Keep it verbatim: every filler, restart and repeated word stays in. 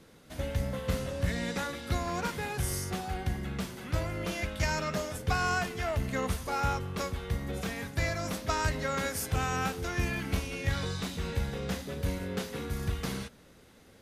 Ed ancora adesso non mi è chiaro lo sbaglio che ho fatto, se il vero sbaglio è stato il mio.